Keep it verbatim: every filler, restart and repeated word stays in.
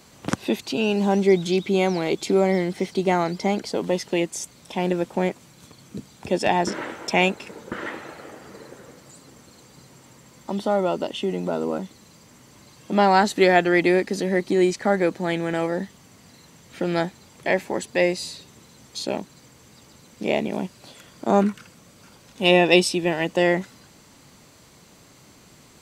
fifteen hundred G P M with a two hundred fifty gallon tank, so basically it's kind of a Quint because it has a tank. I'm sorry about that shooting, by the way. In my last video I had to redo it because a Hercules cargo plane went over from the Air Force Base. So, yeah, anyway. Um, yeah, you have A C vent right there.